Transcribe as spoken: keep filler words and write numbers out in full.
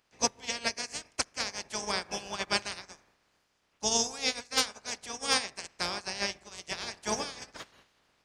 Kopi ala Kazim teka kacau wai mumuai panak tu. Kowe Ustaz bukan kacau wai, tak tahu saya ikut ejaan kacau wai.